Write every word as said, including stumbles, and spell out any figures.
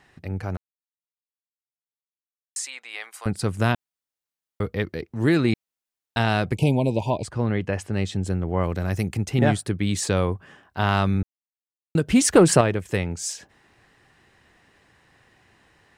and kind of see the influence of that. It, it really uh, became one of the hottest culinary destinations in the world, and I think continues yeah. to be so. Um, on the Pisco side of things,